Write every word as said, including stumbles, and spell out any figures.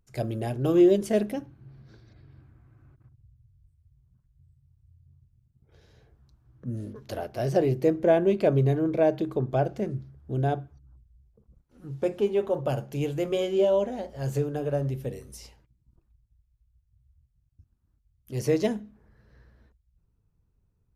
Caminar, ¿no viven cerca? Mm, Trata de salir temprano y caminan un rato y comparten. Una, un pequeño compartir de media hora hace una gran diferencia. ¿Es ella?